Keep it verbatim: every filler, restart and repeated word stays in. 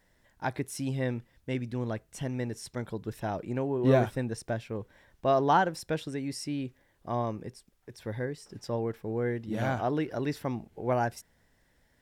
I could see him maybe doing like ten minutes sprinkled without, you know, yeah. within the special. But a lot of specials that you see, um, it's it's rehearsed. It's all word for word. You yeah. know, at, le- at least from what I've seen.